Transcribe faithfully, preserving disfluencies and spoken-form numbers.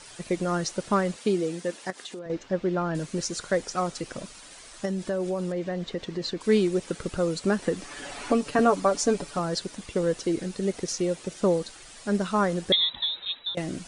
recognised the fine feeling that actuates every line of Missus Craik's article, and though one may venture to disagree with the proposed method, one cannot but sympathise with the purity and delicacy of the thought, and the high nobility of the game.